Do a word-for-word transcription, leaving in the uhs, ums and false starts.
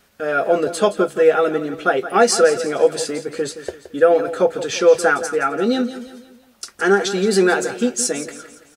uh, on the top of the aluminium plate, isolating it obviously because you don't want the copper to short out to the aluminium, and actually using that as a heat sink